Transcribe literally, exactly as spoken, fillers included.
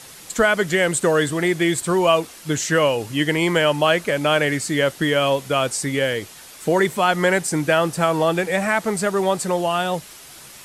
Traffic jam stories. We need these throughout the show. You can email Mike at nine eighty C F P L dot C A. forty-five minutes in downtown London. It happens every once in a while.